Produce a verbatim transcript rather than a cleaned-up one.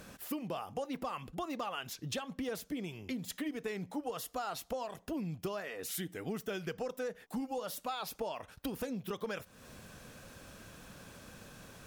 Zumba, body pump, body balance, jumpy spinning. Inscríbete en cubo spa sport punto es. Si te gusta el deporte, Cubo Spa Sport, tu centro comercial.